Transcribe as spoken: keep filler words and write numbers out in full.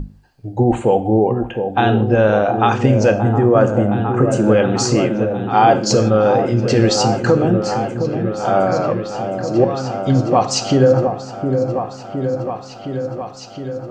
go for gold, and uh, I think that video has been pretty well received. I had some uh, interesting comments, uh, one in particular